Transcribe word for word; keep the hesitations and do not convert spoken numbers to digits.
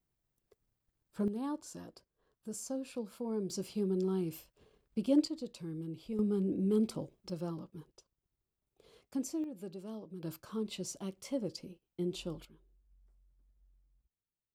From the outset, the social forms of human life begin to determine human mental development. Consider the development of conscious activity in children.